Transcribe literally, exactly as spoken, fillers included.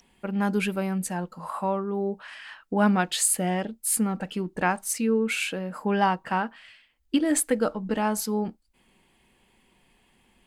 nadużywający alkoholu, łamacz serc, no taki utracjusz, y, hulaka. Ile z tego obrazu